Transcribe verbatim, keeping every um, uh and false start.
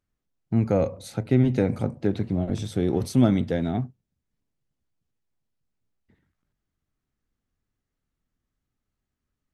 なんか酒みたいなの買ってる時もあるし、そういうおつまみみたいな。